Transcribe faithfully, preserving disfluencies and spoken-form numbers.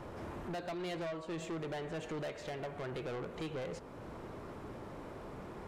The company has also issued debentures to the extent of twenty crore. ठीक है.